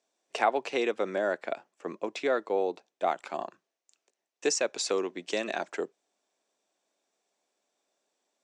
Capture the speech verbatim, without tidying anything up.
Cavalcade of America from O T R gold dot com. This episode will begin after